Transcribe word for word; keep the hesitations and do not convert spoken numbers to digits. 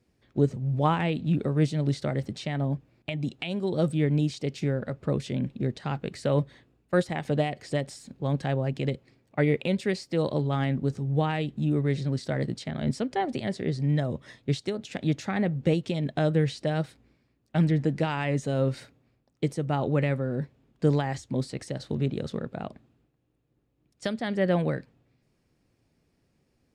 with why you originally started the channel and the angle of your niche that you're approaching your topic. So first half of that, because that's a long title, I get it. Are your interests still aligned with why you originally started the channel? And sometimes the answer is no. You're still try- you're trying to bake in other stuff under the guise of it's about whatever the last most successful videos were about. Sometimes that don't work.